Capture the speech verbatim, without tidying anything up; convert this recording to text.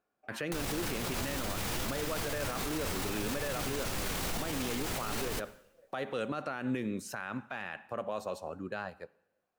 ใช้เงินซื้อเสียงผิดแน่นอนไม่ว่าจะได้รับเลือกหรือไม่ได้รับเลือกไม่มีอายุความด้วยครับไปเปิดมาตราหนึ่งสามแปดพรบสสดูได้ครับ